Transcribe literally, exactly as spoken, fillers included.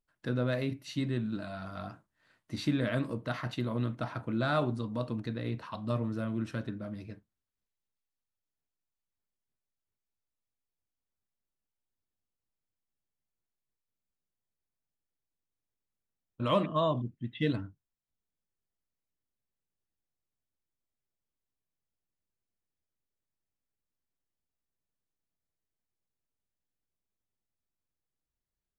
تبدأ بقى ايه تشيل ال تشيل العنق بتاعها، تشيل العنق بتاعها كلها وتظبطهم كده، ايه تحضرهم زي ما بيقولوا شوية البامية كده. العنق اه بت- بتشيلها.